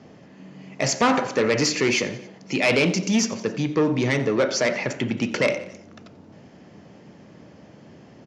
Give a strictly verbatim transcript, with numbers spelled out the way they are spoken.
As part of the registration, the identities of the people behind the website have to be declared.